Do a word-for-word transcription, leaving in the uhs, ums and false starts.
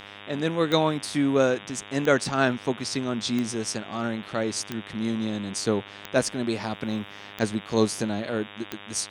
And then we're going to uh, just end our time focusing on Jesus and honoring Christ through communion. And so that's going to be happening as we close tonight, or th- this